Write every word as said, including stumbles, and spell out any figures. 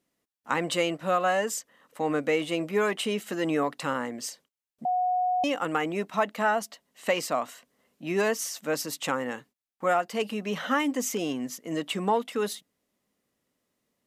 I'm Jane Perlez, former Beijing bureau chief for The New York Times. On my new podcast, Face Off, U S versus China, where I'll take you behind the scenes in the tumultuous